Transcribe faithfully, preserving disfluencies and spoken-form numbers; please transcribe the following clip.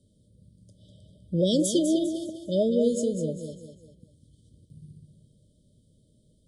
Once a wolf, always a wolf.